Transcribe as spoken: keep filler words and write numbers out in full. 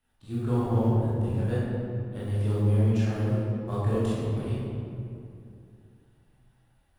You go home and think of it, and if you'll marry Charlie, I'll go to your wedding.